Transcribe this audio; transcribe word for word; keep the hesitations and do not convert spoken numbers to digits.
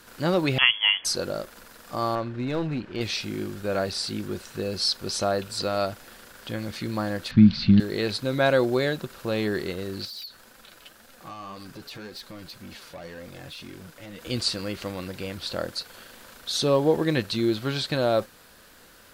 now that we have it set up, um, the only issue that I see with this, besides uh, doing a few minor tweaks here, is no matter where the player is, um, the turret's going to be firing at you, and instantly from when the game starts. So what we're going to do is we're just going to